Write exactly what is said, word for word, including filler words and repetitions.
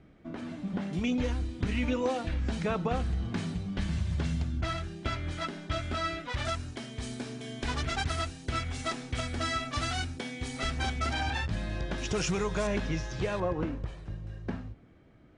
Меня привела кабак. Что ж вы ругаетесь, дьяволы?